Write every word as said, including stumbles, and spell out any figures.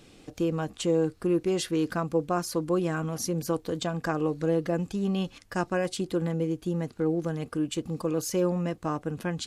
Temat që kryepeshve i Campobasso Bojano, si mësot Giancarlo Bregantini, ka paraqitur në meditimet për udhën e kryqit në Koloseum me Papën Francisco.